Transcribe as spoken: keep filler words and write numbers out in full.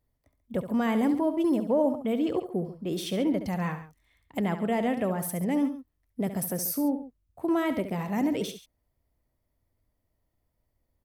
da kuma lambobin yabo ɗari uku da ishirin da tara. Ana gudanar da wasannin nakasassu kuma daga ranar